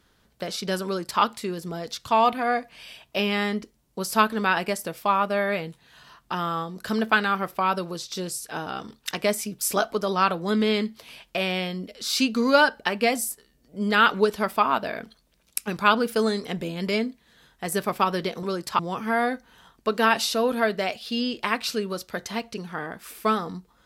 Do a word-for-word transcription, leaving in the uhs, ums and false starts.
that she doesn't really talk to as much called her and was talking about, I guess, their father. And um, come to find out her father was just, um, I guess he slept with a lot of women. And she grew up, I guess, not with her father and probably feeling abandoned, as if her father didn't really talk, want her. But God showed her that he actually was protecting her from